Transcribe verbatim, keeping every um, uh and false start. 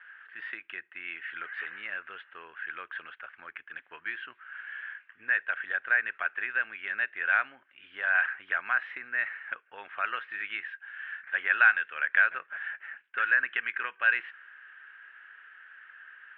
εσύ και τη φιλοξενία εδώ στο φιλόξενο σταθμό και την εκπομπή σου. Ναι, τα Φιλιατρά είναι η πατρίδα μου, η γενέτειρά μου. Για, για μας είναι ο ομφαλός της γης. Θα γελάνε τώρα κάτω. Το λένε και μικρό Παρίσι.